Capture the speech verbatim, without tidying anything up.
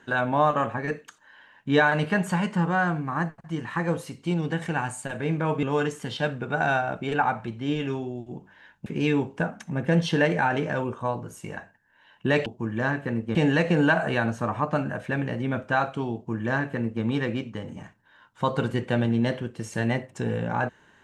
العمارة الحاجات. يعني كان ساعتها بقى معدي الحاجة وستين وداخل على السبعين بقى، اللي هو لسه شاب بقى بيلعب بديله وفي ايه وبتاع، ما كانش لايق عليه قوي خالص يعني. لكن كلها كانت جميلة، لكن لكن لا يعني صراحة الأفلام القديمة بتاعته كلها كانت جميلة جدا يعني. فترة الثمانينات والتسعينات آه،